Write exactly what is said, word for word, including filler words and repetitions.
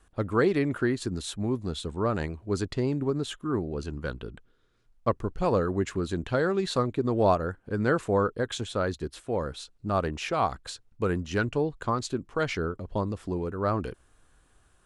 A great increase in the smoothness of running was attained when the screw was invented. A propeller which was entirely sunk in the water and therefore exercised its force, not in shocks, but in gentle, constant pressure upon the fluid around it.